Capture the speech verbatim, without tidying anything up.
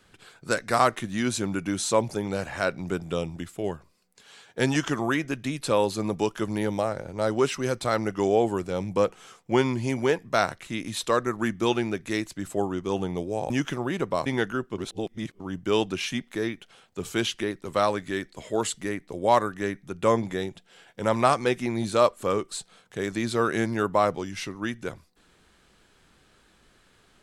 that God could use him to do something that hadn't been done before. And you can read the details in the book of Nehemiah, and I wish we had time to go over them, but when he went back, he, he started rebuilding the gates before rebuilding the wall. And you can read about being a group of people rebuild the sheep gate, the fish gate, the valley gate, the horse gate, the water gate, the dung gate, and I'm not making these up, folks. Okay, these are in your Bible. You should read them.